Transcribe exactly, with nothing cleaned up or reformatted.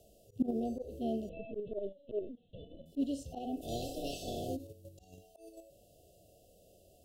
Remember again that the blue red too. You just add them all the way on.